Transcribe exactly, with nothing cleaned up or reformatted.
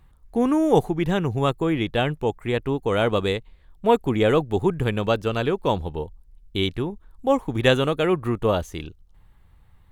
কোনো অসুবিধা নোহোৱাকৈ ৰিটাৰ্ণ প্ৰক্ৰিয়াটো কৰাৰ বাবে মই কুৰিয়াৰক বহুত ধন্যবাদ জনালেও কম হ'ব। এইটো বৰ সুবিধাজনক আৰু দ্ৰুত আছিল।